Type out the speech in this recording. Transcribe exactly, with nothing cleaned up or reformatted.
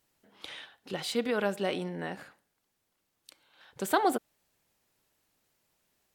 dla siebie oraz dla innych. To samo